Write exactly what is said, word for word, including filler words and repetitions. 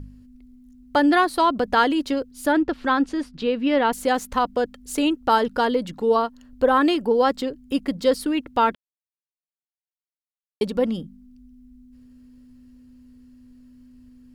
पंदरां सौ बताली च, संत फ्रांसिस जेवियर आसेआ स्थापत सेंट पाल कालेज, गोवा, पराने गोवा च इक जसुइट पाठशाला ते कालेज बनी।